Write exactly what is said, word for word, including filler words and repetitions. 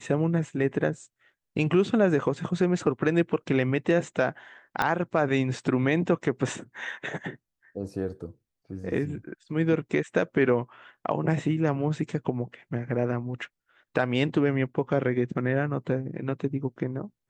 utiliza unas letras, incluso las de José José me sorprende porque le mete hasta arpa de instrumento que pues Es cierto. Sí, sí, es, sí. es muy de orquesta, pero aún así la música como que me agrada mucho. También tuve mi época reggaetonera, no te, no te digo que no.